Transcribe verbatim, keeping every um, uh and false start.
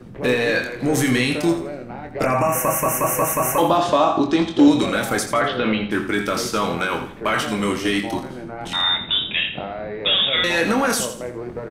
é, movimento para abafar, abafar o tempo todo, né? Faz parte da minha interpretação, né? Parte do meu jeito. É, não é